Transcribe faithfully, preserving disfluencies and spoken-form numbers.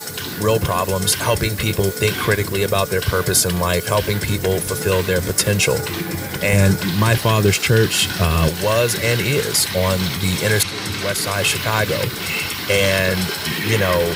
real problems, helping people think critically about their purpose in life, helping people fulfill their potential. And my father's church uh, was and is on the inner city west side of Chicago. And, you know,